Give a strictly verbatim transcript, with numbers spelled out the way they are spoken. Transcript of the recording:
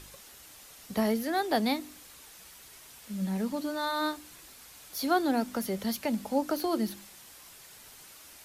大豆なんだね。でもなるほどな。千葉の落花生確かに高価そうです。